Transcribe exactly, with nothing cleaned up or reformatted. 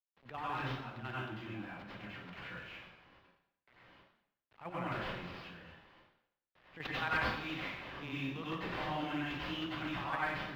God is not done doing that with the Interim Church. I want to say this straight. Church, last week we looked at Psalm one nineteen, twenty-five